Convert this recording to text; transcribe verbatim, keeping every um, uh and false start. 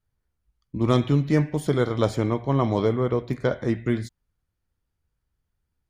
Durante un tiempo se le relacionó con la modelo erótica April Scott.